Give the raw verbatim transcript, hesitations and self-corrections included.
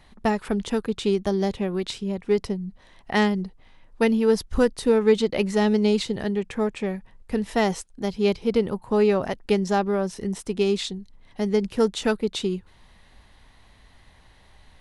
back from Chokichi the letter which he had written, and, when he was put to a rigid examination under torture, confessed that he had hidden Okoyo at Genzaburo's instigation, and then killed Chokichi.